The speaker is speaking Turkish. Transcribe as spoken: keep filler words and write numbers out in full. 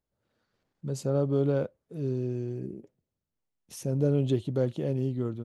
Mesela böyle e, senden önceki belki en iyi gördüğün